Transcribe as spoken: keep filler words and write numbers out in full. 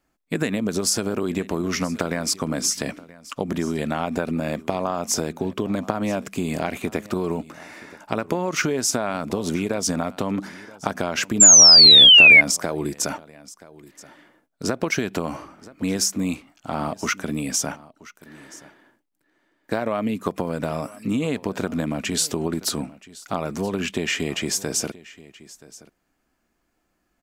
Jeden Nemec zo severu ide po južnom talianskom meste. Obdivuje nádherné paláce, kultúrne pamiatky, architektúru, ale pohoršuje sa dosť výrazne na tom, aká špinavá je talianská ulica. Započuje to miestny a uškrnie sa. Caro amico povedal, nie je potrebné mať čistú ulicu, ale dôležitejšie je čisté srdce.